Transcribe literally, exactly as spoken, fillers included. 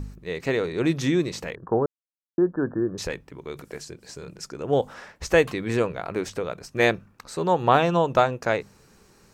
えー、キャリアをより自由にしたい、こういう自由にしたいって僕はよくテストするんですけども、したいっていうビジョンがある人がですね、その前の段階、